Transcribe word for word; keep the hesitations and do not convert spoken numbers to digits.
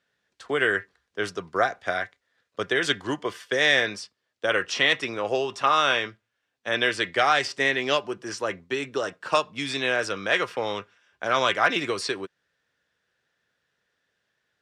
Twitter, there's the Brat Pack, but there's a group of fans that are chanting the whole time, and there's a guy standing up with this like big like cup using it as a megaphone, and I'm like, I need to go sit with